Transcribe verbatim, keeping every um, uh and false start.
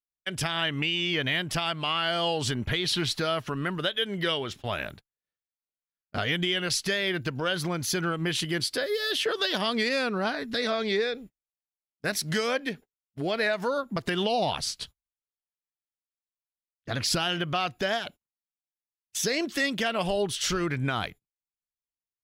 anti-me and anti-Miles and Pacer stuff. Remember, that didn't go as planned. Uh, Indiana State at the Breslin Center at Michigan State. Yeah, sure, they hung in, right? They hung in. That's good, whatever, but they lost. Got excited about that. Same thing kind of holds true tonight.